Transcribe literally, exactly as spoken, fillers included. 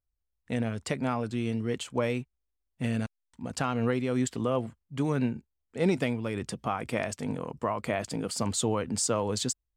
in a technology-enriched way. And uh, my time in radio, used to love doing anything related to podcasting or broadcasting of some sort. And so it's just